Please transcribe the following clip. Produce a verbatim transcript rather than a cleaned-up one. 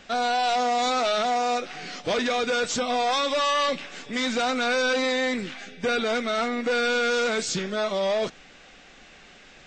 و یادت آقا میزنه این دل من به سیم آخر